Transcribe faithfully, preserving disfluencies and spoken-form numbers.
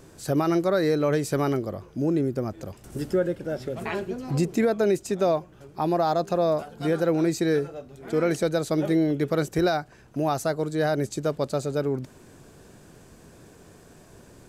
सेमानंकर ये लड़ाई सेमानंकर मु निमित्त मात्र जितवा जितवा तो निश्चित आमर आरथर दुई हजार उन्नीस चौरालीस हजार समथिंग डिफरेन्स थिला मु आशा करूँ निश्चित पचास हजार